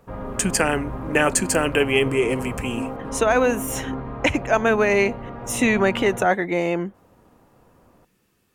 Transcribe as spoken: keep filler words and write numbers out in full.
two-time, now two-time W N B A M V P. So I was on my way to my kid's soccer game,